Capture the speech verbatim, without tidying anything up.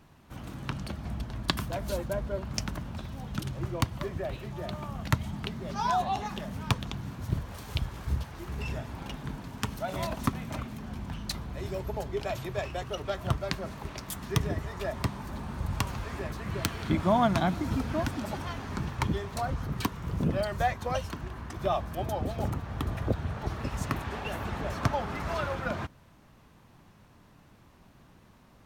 Back belly, back belly. There you go. Zigzag, zigzag. Zigzag, zigzag, zigzag. Right hand. There you go. Come on, get back, get back. Back pedal, back pedal, back pedal. Zigzag, zigzag. Zigzag, zigzag. Keep going. I think keep going. Again twice. There and back twice. Good job. One more, one more. Zigzag, zigzag. Come on, keep going over there.